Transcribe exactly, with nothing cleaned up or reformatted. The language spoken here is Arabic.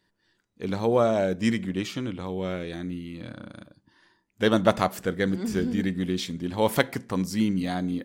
اللي هو دي ريجوليشن، اللي هو يعني دايما بتعب في ترجمة دي ريجوليشن دي، اللي هو فك التنظيم يعني،